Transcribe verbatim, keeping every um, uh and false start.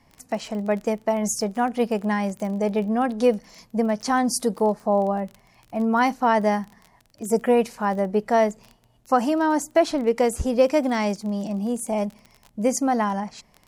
special, but their parents did not recognize them. They did not give them a chance to go forward. And my father is a great father, because for him I was special, because he recognized me and he said, this Malala,